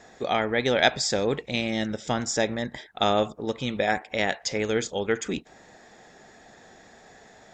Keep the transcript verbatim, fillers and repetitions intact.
our regular episode and the fun segment of looking back at Taylor's older tweet.